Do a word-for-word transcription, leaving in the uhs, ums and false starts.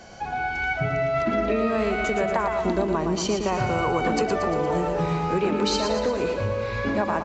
因为这个大谱的门现在和我的这个鼓门有点不相对，要把